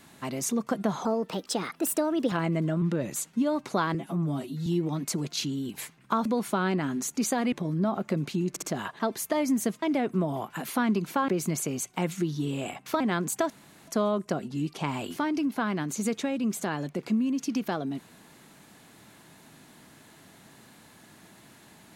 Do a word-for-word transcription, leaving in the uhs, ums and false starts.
Look at the whole picture, the story behind the numbers, your plan and what you want to achieve. Affordable Finance decided pull not a computer helps thousands of find out more at Finding Five businesses every year. finance dot org dot U K. Finding Finance is a trading style of the Community Development